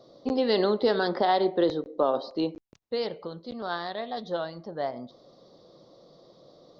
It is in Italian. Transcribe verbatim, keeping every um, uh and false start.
quindi venuti a mancare i presupposti per continuare la joint venture.